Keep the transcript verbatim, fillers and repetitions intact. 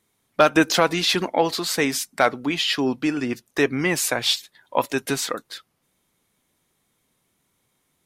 But the tradition also says that we should believe the message of the desert.